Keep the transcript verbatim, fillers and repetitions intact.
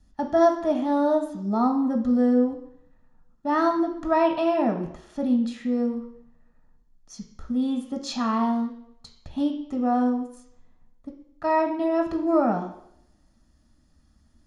Above the hills, along the blue, round the bright air with footing true, to please the child, to paint the rose, the gardener of the world.